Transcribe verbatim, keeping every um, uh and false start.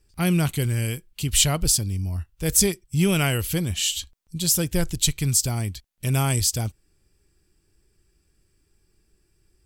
I'm not going to keep Shabbos anymore. That's it. You and I are finished. And just like that, the chickens died. And I stopped